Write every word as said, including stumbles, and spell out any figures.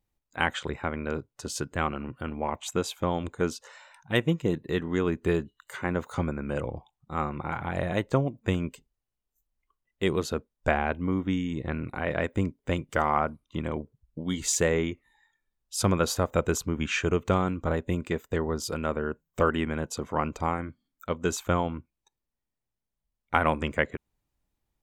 actually having to, to sit down and, and watch this film, because I think it, it really did kind of come in the middle. Um, I, I don't think it was a bad movie, and I, I think, thank God, you know, we say some of the stuff that this movie should have done, but I think if there was another thirty minutes of runtime of this film, I don't think I could